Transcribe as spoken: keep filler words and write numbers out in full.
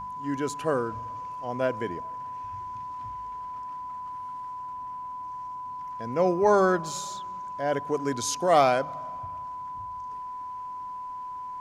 you just heard on that video. And no words adequately describe